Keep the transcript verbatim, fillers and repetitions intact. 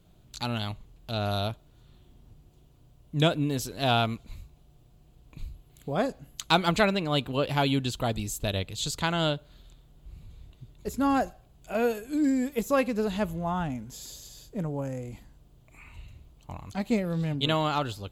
I don't know. Uh, nothing is. Um, what? I'm I'm trying to think like what how you describe the aesthetic. It's just kind of. It's not. Uh, it's like it doesn't have lines in a way. Hold on. I can't remember. You know what? I'll just look